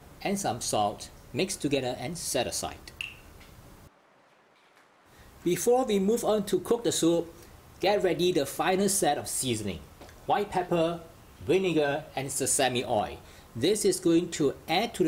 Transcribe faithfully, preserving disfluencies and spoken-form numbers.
and some salt, mix together and set aside. Before we move on to cook the soup, get ready the final set of seasoning: white pepper, vinegar and sesame oil. This is going to add to